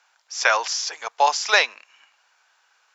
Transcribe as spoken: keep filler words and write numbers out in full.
sells Singapore sling.